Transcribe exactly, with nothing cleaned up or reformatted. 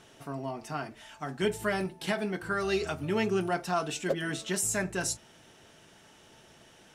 for a long time. Our good friend Kevin McCurley of New England Reptile Distributors just sent us